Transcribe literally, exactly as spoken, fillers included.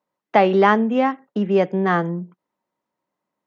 Tailandia y Vietnam.